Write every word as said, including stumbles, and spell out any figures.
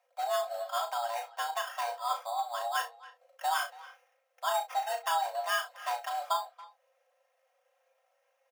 我要五毛豆嚟就得係我所委屈。佢話我哋自己鬥人家係咁瘋。